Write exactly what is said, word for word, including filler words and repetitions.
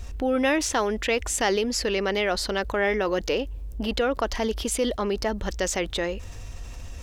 পূৰ্ণাৰ soundtrack Salim ছুলেমানে ৰচনা কৰাৰ লগতে গীতৰ কথা লিখিছিল অমিতাভ ভট্টাচাৰ্যই।